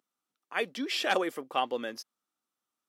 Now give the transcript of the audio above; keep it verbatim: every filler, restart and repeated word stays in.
I do shy away from compliments.